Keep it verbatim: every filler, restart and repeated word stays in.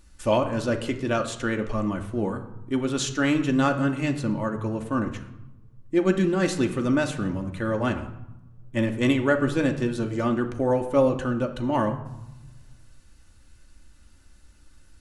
Thought, as I kicked it out straight upon my floor, it was a strange and not unhandsome article of furniture. It would do nicely for the mess room on the Carolina, and if any representatives of yonder poor old fellow turned up tomorrow,